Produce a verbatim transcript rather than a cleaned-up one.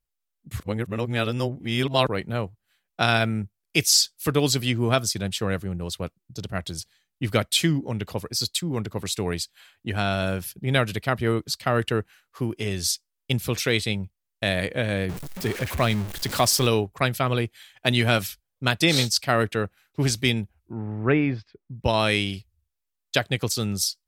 we're looking at a real model right now. Um, it's, for those of you who haven't seen it, I'm sure everyone knows what The Departed is. You've got two undercover, this is two undercover stories. You have Leonardo DiCaprio's character who is infiltrating uh, uh, a crime, the Costello crime family. And you have Matt Damon's character who has been raised by Jack Nicholson's